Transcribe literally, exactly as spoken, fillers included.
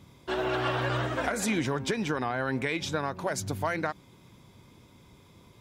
As usual, Ginger and I are engaged in our quest to find out...